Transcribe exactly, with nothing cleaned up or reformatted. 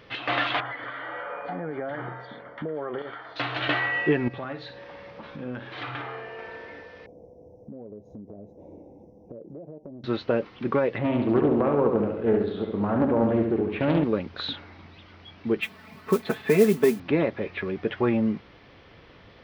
There we go, it's more or less in place. Uh, more or less in place. But what happens is that the grate hangs a little lower than it is at the moment on these little chain links, which puts a fairly big gap actually between